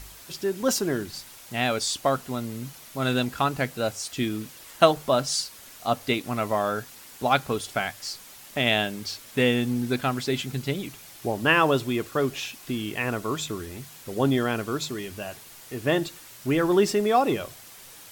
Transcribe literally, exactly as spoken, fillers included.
interested listeners. Yeah, it was sparked when one of them contacted us to help us update one of our blog post facts. And then the conversation continued. Well, now as we approach the anniversary, the one-year anniversary of that event, we are releasing the audio.